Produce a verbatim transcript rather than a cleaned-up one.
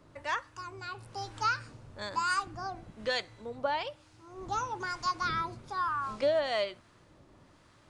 Uh. Good. Mumbai? Good.